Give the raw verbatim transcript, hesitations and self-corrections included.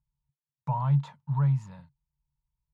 Bite raisin